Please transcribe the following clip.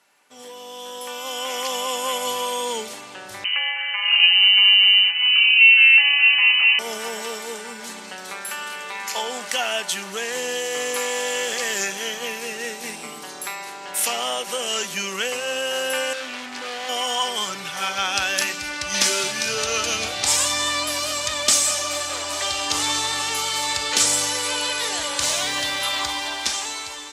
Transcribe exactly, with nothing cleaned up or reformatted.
Oh God, you reign, Father, you reign on high. Yeah, yeah.